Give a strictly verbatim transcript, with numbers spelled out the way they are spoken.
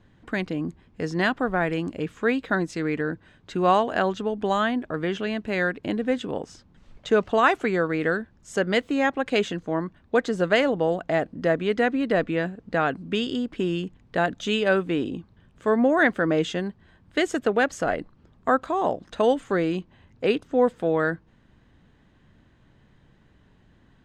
Printing is now providing a free currency reader to all eligible blind or visually impaired individuals. To apply for your reader, submit the application form, which is available at w w w dot b e p dot gov. For more information, visit the website or call toll-free eight four four,